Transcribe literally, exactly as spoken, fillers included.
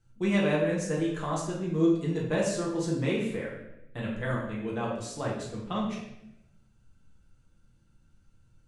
We have evidence that he constantly moved in the best circles in Mayfair, and apparently without the slightest compunction.